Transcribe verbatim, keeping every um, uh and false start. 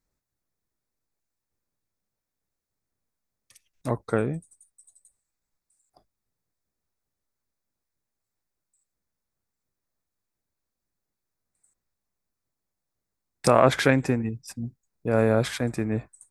Ok. Tá, acho que já entendi. Sim. Yeah, yeah, acho que já entendi.